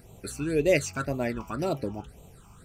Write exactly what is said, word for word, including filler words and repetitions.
スルーで仕方ないのかなと思